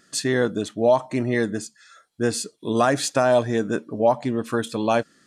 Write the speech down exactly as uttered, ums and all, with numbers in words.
here, this walking here, this this lifestyle here, that walking refers to life.